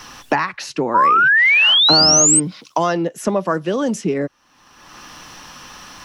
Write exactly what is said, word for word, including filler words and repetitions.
backstory um, on some of our villains here.